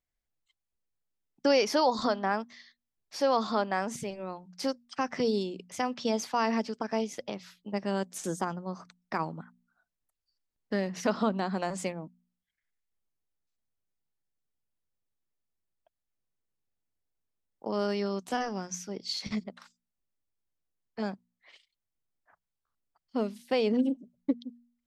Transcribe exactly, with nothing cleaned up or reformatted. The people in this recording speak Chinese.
对，所以我很难，所以我很难形容。就它可以像 P S 五，它就大概是 F 那个智商那么高嘛。对，所以很难很难形容。我有在玩 Switch，嗯，很废的。